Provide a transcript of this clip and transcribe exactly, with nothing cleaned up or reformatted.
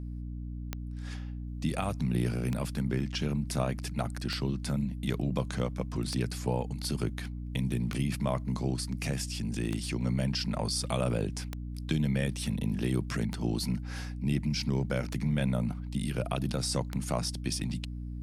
Die Atemlehrerin auf dem Bildschirm zeigt nackte Schultern, ihr Oberkörper pulsiert vor und zurück. In den briefmarkengroßen Kästchen sehe ich junge Menschen aus aller Welt. Dünne Mädchen in Leoprint-Hosen, neben schnurrbärtigen Männern, die ihre Adidas-Socken fast bis in die